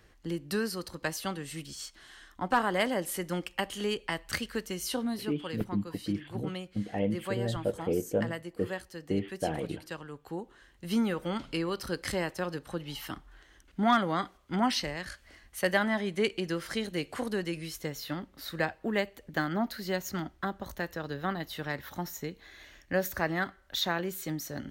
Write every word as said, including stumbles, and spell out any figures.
les deux autres passions de Julie. En parallèle, elle s'est donc attelée à tricoter sur mesure pour les francophiles gourmets des voyages en France, à la découverte des petits producteurs locaux, vignerons et autres créateurs de produits fins. Moins loin, moins cher, sa dernière idée est d'offrir des cours de dégustation sous la houlette d'un enthousiasmant importateur de vins naturels français, l'Australien Charlie Simpson.